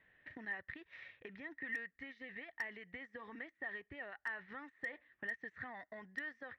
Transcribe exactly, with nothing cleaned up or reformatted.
On a appris eh bien, que le T G V allait désormais s'arrêter à Vincennes. Voilà, ce sera en, en deux heures